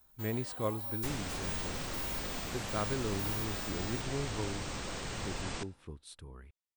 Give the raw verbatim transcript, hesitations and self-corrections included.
Many scholars believe, therefore, that Babylonia is the original home of the biblical flood story.